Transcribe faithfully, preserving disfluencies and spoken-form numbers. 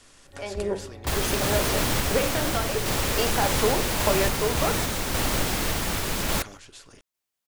That's and you receive a note written on it. It's a tool for your toolbox.